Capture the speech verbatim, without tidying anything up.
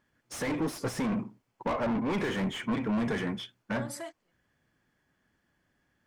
cem por cento, assim, muita gente, muita, muita gente, né? Com certeza.